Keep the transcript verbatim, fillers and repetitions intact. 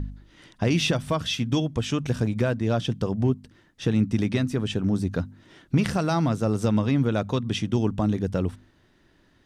האיש שהפך שידור פשוט לחגיגה אדירה של תרבות, של אינטליגנציה ושל מוזיקה. מי חלם אז על זמרים ולהקות בשידור אולפן ליגת האלופות?